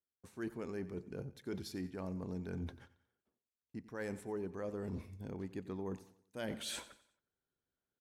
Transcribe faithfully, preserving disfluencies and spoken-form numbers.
frequently, but uh, it's good to see John and Melinda, and keep praying for you, brother, and uh, we give the Lord thanks